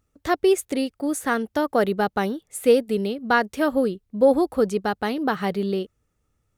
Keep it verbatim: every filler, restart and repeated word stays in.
ତଥାପି ସ୍ତ୍ରୀକୁ ଶାନ୍ତ କରିବା ପାଇଁ, ସେ ଦିନେ ବାଧ୍ୟ ହୋଇ ବୋହୂ ଖୋଜିବା ପାଇଁ ବାହାରିଲେ ।